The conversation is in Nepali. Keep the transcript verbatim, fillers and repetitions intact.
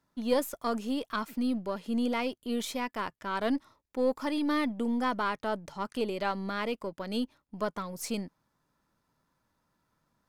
यसअघि आफ्नी बहिनीलाई ईर्ष्याका कारण पोखरीमा डुङ्गाबाट धकेलेर मारेको पनि बताउँछिन्।